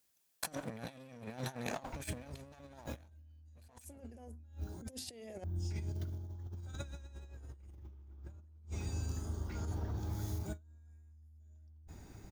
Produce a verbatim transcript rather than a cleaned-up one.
kırk milyon, elli milyon, hani altmış milyon dinlenme oluyor. Aslında biraz da şey herhalde.